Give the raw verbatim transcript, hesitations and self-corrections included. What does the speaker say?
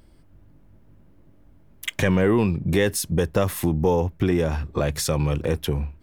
Cameroon gets better football player like Samuel Eto'o.